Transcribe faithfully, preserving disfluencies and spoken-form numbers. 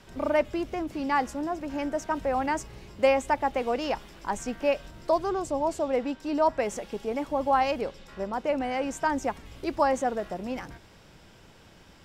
repiten final, son las vigentes campeonas de esta categoría. Así que todos los ojos sobre Vicky López, que tiene juego aéreo, remate de media distancia y puede ser determinante.